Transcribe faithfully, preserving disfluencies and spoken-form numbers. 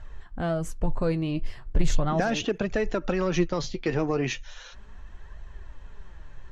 spokojní. Prišlo naozaj... Ja ešte pri tejto príležitosti, keď hovoríš